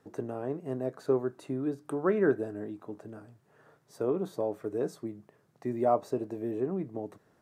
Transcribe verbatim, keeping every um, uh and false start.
to nine, and x over two is greater than or equal to nine. So to solve for this, we'd do the opposite of division. We'd multiply